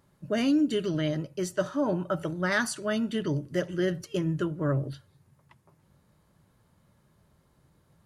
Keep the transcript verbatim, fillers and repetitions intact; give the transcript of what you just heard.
Whangdoodleland is the home of the last Whangdoodle that lived in the world.